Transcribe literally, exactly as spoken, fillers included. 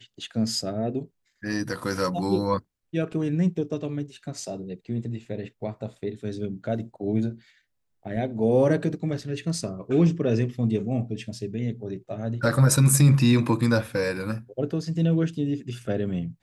descansado. Eita, coisa Só que, boa. pior que eu nem tô totalmente descansado, né? Porque eu entrei de férias quarta-feira, fui resolver um bocado de coisa. Aí agora que eu tô começando a descansar. Hoje, por exemplo, foi um dia bom, que eu descansei bem, acordei tarde. Tá começando a sentir um pouquinho da férias, né? Agora eu tô sentindo um gostinho de, de férias mesmo.